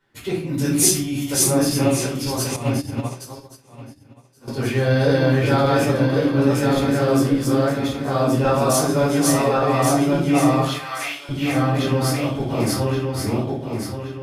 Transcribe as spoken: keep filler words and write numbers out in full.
v těch intencích, tak protože žádná se to organizace zází, vydává se za ním a mění díl, žádný žalost a pokoj.